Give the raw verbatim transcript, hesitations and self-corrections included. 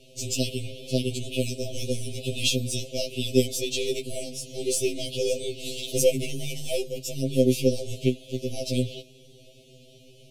Conditions of that be the exaggerate the grounds, obviously not killing me. Because I didn't want to hide my time, never feel like I could think about it.